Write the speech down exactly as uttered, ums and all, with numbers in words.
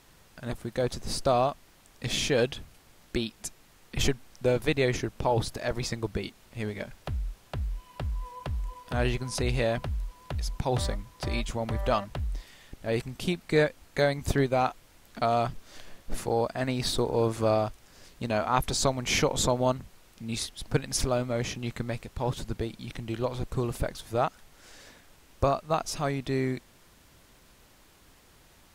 and if we go to the start, it should beat. It should the video should pulse to every single beat. Here we go. And as you can see here, it's pulsing to each one we've done. Now you can keep go going through that uh, for any sort of, uh, you know, after someone shot someone and you put it in slow motion, you can make it pulse with the beat. You can do lots of cool effects with that. But that's how you do